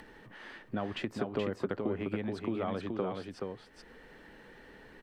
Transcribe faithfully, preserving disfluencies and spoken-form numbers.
naučit se naučit to jako takovou hygienickou záležitost. záležitost.